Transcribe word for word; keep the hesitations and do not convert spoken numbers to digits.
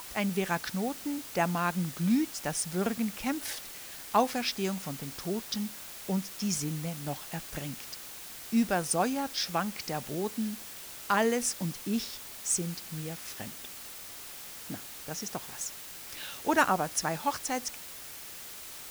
ein wirrer Knoten, der Magen glüht, das Würgen kämpft, Auferstehung von den Toten und die Sinne noch ertränkt. Übersäuert schwankt der Boden, alles und ich sind mir fremd. Na, das ist doch was. Oder aber zwei Hochzeits